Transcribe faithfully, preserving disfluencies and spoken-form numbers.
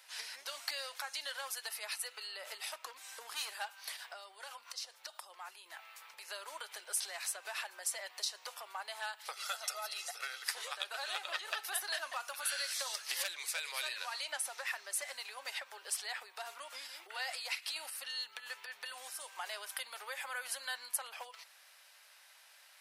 دونك قاعدين نراو زاد في احزاب الحكم وغيرها ورغم تشدقهم علينا بضروره الاصلاح صباحا مساء تشدقهم معناها يظهروا علينا غير تفسر لهم بعد تفسر لك يفلموا يفلموا علينا علينا صباحا مساء اللي هم يحبوا الاصلاح ويبهروا ويحكيوا في بالوثوق معناها واثقين من رواحهم راه يلزمنا نصلحوا